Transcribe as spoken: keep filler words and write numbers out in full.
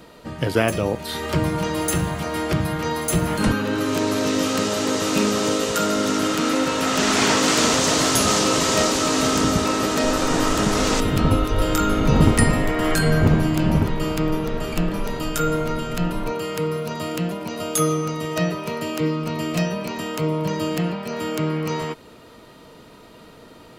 as adults.